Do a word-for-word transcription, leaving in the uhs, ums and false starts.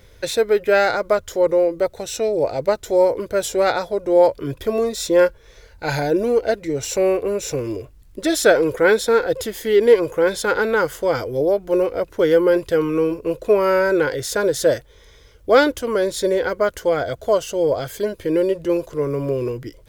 Hyɛbadwa abatoɔ no bɛkɔ so wɔ abatoɔ mpɛsoa ahodoɔ mpem nsia ahanu aduɔson nson mu. Gye sɛ nkransa atifi ne nkransa anafo a wɔwɔ bono apueyɛ mantam no nko ara na ɛsiane sɛ wɔanto mansini abatoɔ a ɛkɔɔ so wɔ afe mpenu ne dunkron no mu no bi.